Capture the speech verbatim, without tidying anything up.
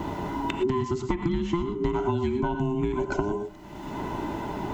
There's a speculation that a housing bubble may occur.